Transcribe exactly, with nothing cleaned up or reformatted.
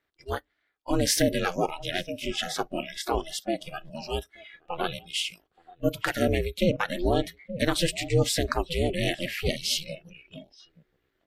Du moins, on essaie de l'avoir en direct avec Kinshasa pour l'instant. On espère qu'il va nous rejoindre pendant l'émission. Notre quatrième invité, pas des moindres, est dans ce studio cinquante et un de R F I à ici.